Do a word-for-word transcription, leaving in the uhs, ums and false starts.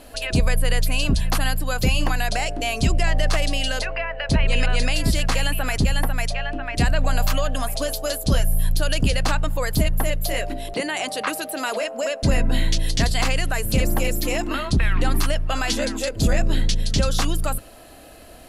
Give her to the team, turn her to a fiend, run her back, dang. You got to pay me, look. You got to pay me. Your, your main chick yelling, somebody yelling, somebody yelling, somebody. Got her on the floor doing splits, splits, splits. Told her get it poppin' for a tip, tip, tip. Then I introduced her to my whip, whip, whip. Dodging haters like skip, skip, skip. Don't slip on my drip, drip, drip. Those shoes cost.